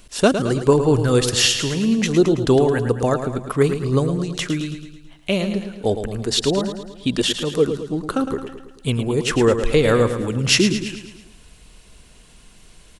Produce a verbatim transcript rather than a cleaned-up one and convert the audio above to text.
Suddenly, Bobo noticed a strange little door in the bark of a great lonely tree, and, opening this door, he discovered a little cupboard, in which were a pair of wooden shoes.